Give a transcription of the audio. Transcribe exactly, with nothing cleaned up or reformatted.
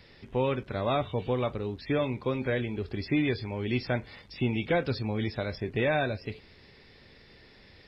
Por trabajo, por la producción, contra el industricidio, se movilizan sindicatos, se moviliza la C T A, la C G